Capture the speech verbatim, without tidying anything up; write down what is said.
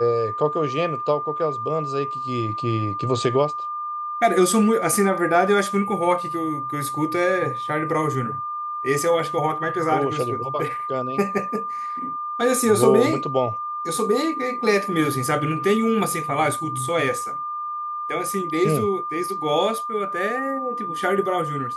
É, qual que é o gênero, tal? Qual que é as bandas aí que, que, que, que você gosta? Cara, eu sou muito. Assim, na verdade, eu acho que o único rock que eu, que eu escuto é Charlie Brown júnior Esse eu acho que é o rock mais pesado que eu Poxa, de escuto. boa, bacana, hein? Mas assim, eu sou Boa, muito bem. bom. Eu sou bem eclético mesmo, assim, sabe? Não tem uma sem falar, eu escuto só essa. Então, assim, desde Sim. o, desde o gospel até, tipo, Charlie Brown júnior